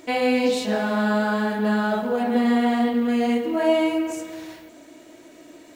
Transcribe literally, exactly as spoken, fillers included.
Nation of women with wings,